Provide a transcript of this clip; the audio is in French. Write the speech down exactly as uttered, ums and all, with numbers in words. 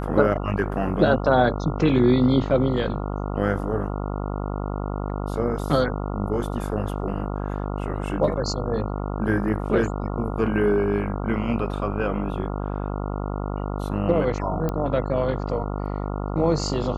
Ouais, Là, indépendant. t'as quitté le nid familial. Ouais, voilà. Ça, c'est Ouais, une grosse différence pour moi. Genre, je ouais, ouais, c'est vrai. de Ouais, découvrir, découvrir le, le monde à travers mes yeux, sans ouais, mes ouais, je suis parents. complètement d'accord avec toi. Moi aussi, genre,